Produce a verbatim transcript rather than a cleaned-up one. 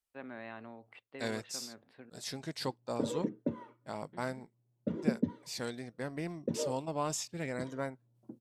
Veremiyor yani o kütleye Evet. ulaşamıyor bir E, türlü. Çünkü çok daha zor. Ya Hı hı. ben bir de şöyle diyeyim, ben benim salonda bazı tiplere genelde ben